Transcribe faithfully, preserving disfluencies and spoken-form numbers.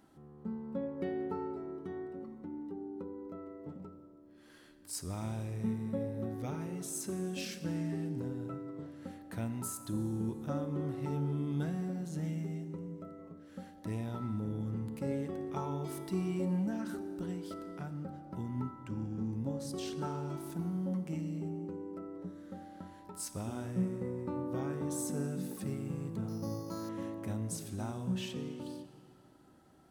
Zwei weiße Schwäne kannst du am Himmel sehen. Der Mond geht auf, die Nacht bricht an und du musst schlafen gehen. Zwei weiße Federn, ganz flauschig